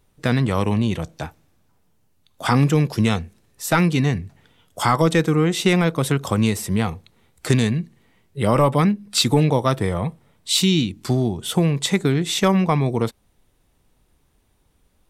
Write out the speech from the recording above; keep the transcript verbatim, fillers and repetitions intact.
다는 여론이 일었다. 광종 구 년 쌍기는 과거 제도를 시행할 것을 건의했으며 그는 여러 번 지공거가 되어 시, 부, 송, 책을 시험 과목으로